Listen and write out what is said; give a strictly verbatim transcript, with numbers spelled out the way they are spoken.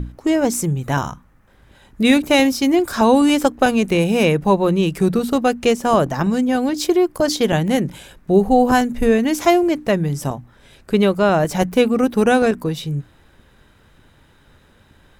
구해왔습니다. 뉴욕타임스는 가오위의 석방에 대해 법원이 교도소 밖에서 남은 형을 치를 것이라는 모호한 표현을 사용했다면서 그녀가 자택으로 돌아갈 것인